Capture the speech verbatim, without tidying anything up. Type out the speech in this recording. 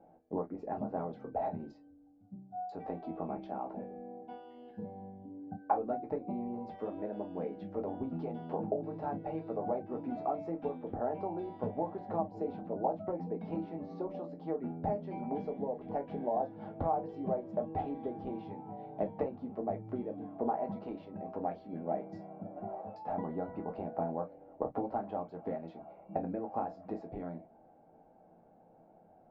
I work these endless hours for pennies. So thank you for my childhood. I would like to thank the unions for a minimum wage, for the weekend, for overtime pay, for the right to refuse unsafe work, for parental leave, for workers' compensation, for lunch breaks, vacations, social security, pensions, whistleblower protection laws, privacy rights, and paid vacation. And thank you for my freedom, for my education, and for my human rights. It's a time where young people can't find work, where full-time jobs are vanishing, and the middle class is disappearing.